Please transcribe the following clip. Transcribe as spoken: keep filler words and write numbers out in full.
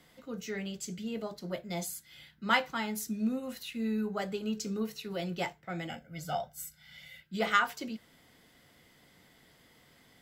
journey to be able to witness my clients move through what they need to move through and get permanent results. You have to be